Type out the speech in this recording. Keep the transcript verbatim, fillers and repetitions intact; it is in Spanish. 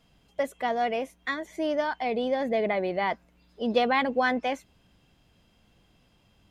pescadores han sido heridos de gravedad y llevar guantes